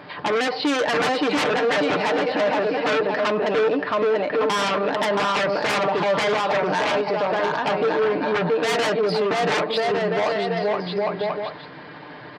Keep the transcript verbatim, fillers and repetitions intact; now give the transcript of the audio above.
Unless you, unless you have, unless you have a certain company, company, um, and our staff is based on that, I think you're better to watch, watch, watch, watch, watch.